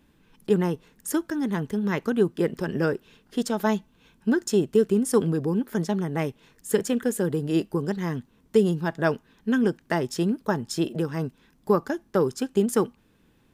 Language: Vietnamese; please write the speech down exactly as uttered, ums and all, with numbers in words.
Điều này giúp các ngân hàng thương mại có điều kiện thuận lợi khi cho vay. Mức chỉ tiêu tín dụng mười bốn phần trăm lần này dựa trên cơ sở đề nghị của ngân hàng, tình hình hoạt động, năng lực tài chính, quản trị, điều hành của các tổ chức tín dụng.